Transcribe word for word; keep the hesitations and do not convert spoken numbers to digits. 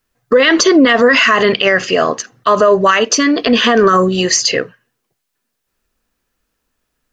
Brampton never had an airfield, although Wyton and Henlow used to.